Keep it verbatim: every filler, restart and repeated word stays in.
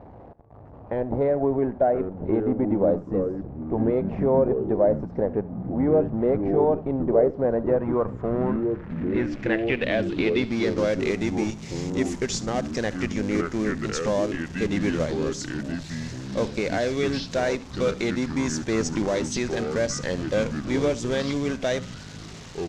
And here we will type A D B devices to make sure if device is connected. Viewers, make sure in device manager your phone is connected as A D B, Android A D B. If it's not connected, you need to install A D B drivers. Okay, I will type uh, A D B space devices and press enter. Viewers, when you will type